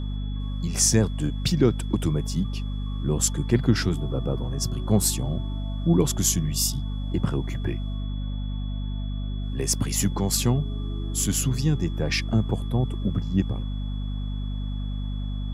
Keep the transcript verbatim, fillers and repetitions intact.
Il sert de pilote automatique lorsque quelque chose ne va pas dans l'esprit conscient ou lorsque celui-ci est préoccupé. L'esprit subconscient se souvient des tâches importantes oubliées par l'homme.